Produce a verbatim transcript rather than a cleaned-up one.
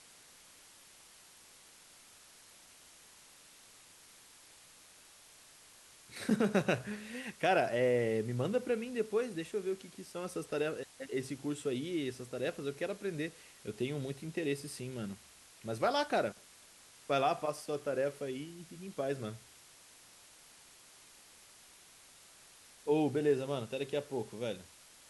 Cara, é, me manda pra mim depois, deixa eu ver o que que são essas tarefas, esse curso aí, essas tarefas, eu quero aprender. Eu tenho muito interesse sim, mano. Mas vai lá, cara. Vai lá, faça sua tarefa aí e fique em paz, mano. Ô, beleza, mano. Até daqui a pouco, velho.